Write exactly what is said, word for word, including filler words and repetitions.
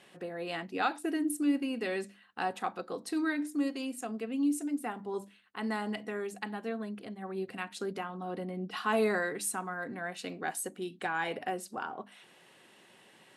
berry antioxidant smoothie, there's a tropical turmeric smoothie. So I'm giving you some examples. And then there's another link in there where you can actually download an entire summer nourishing recipe guide as well.